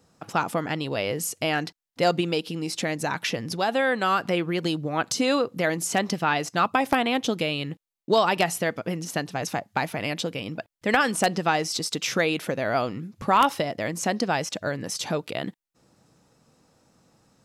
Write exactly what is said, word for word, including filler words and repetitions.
platform anyways, and they'll be making these transactions. Whether or not they really want to, they're incentivized not by financial gain. Well, I guess they're incentivized fi- by financial gain, but they're not incentivized just to trade for their own profit. They're incentivized to earn this token.